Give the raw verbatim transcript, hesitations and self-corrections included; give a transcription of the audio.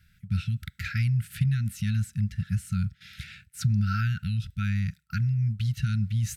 überhaupt kein finanzielles Interesse. Zumal auch bei Anbietern wie